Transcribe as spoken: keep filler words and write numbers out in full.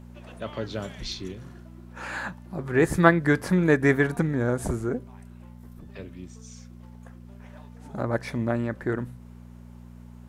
Yapacağım işi. Abi resmen götümle devirdim ya sizi. Terbiyesiz. Ha bak şundan yapıyorum.